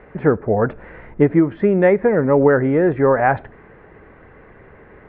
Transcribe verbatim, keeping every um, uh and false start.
report. If you've seen Nathan or know where he is, you're asked